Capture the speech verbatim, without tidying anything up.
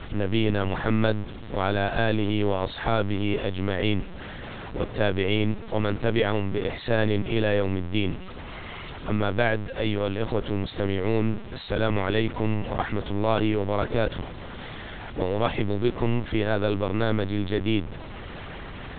نبينا محمد وعلى آله وأصحابه أجمعين والتابعين ومن تبعهم بإحسان إلى يوم الدين. أما بعد، أيها الإخوة المستمعون، السلام عليكم ورحمة الله وبركاته، وأرحب بكم في هذا البرنامج الجديد